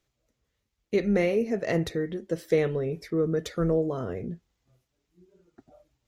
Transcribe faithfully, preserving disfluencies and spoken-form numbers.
It may have entered the family through a maternal line.